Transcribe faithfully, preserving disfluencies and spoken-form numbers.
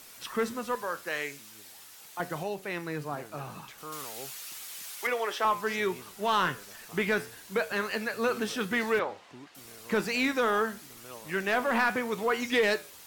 It's Christmas or birthday. Like the whole family is like, oh, eternal. We don't want to shop for you. Why? Because, and, and let's just be real. Because either you're never happy with what you get,